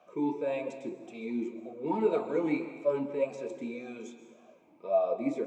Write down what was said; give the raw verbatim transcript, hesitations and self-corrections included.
cool things to, to use. One of the really fun things is to use, uh, these are